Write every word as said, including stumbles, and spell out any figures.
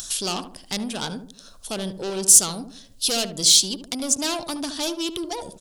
flock and run, for an old sow cured the sheep and is now on the highway to wealth.